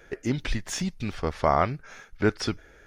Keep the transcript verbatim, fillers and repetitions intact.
impliziten Verfahren wird zur